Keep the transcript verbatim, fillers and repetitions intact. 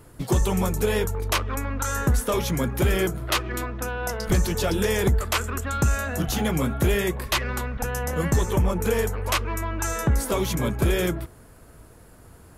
Încotro mă îndrept, stau și mă întreb pentru ce alerg, cu cine mă întreg. Încotro mă îndrept, stau și mă întreb